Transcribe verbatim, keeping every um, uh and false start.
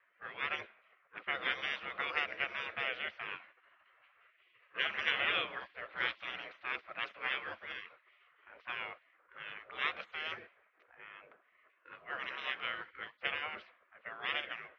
For wedding? If I win, may as well go ahead and get an appetizer found. Then we go over, they're pre-planning stuff, but that's the way it works for me. And so, uh, glad to see you, and uh, we're going to have our, our kiddos, if you're ready, going to